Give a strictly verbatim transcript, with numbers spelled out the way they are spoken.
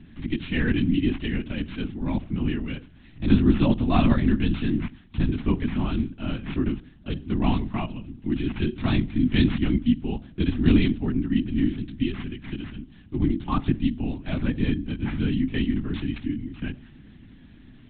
to get shared in media stereotypes, as we're all familiar with. And as a result, a lot of our interventions tend to focus on uh, sort of uh, the wrong problem, which is to try and convince young people that it's really important to read the news and to be a civic citizen. But when you talk to people, as I did, uh, this is a U K university student who said,